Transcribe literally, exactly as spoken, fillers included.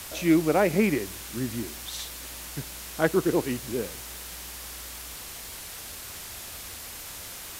you, but I hated reviews. I really did.